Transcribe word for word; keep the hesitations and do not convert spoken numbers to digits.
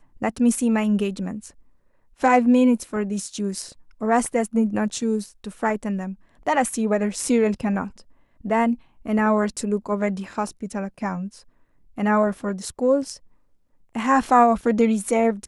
Let me see my engagements. Five minutes for these Jews. Orestes did not choose to frighten them. Let us see whether Cyril cannot. Then an hour to look over the hospital accounts. An hour for the schools. A half hour for the reserved